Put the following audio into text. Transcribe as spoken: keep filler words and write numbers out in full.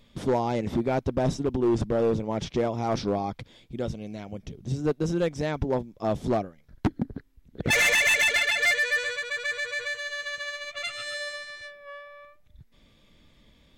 fly, and if you got the Best of the Blues Brothers and watch Jailhouse Rock, he does it in that one too. This is a, this is an example of uh, fluttering.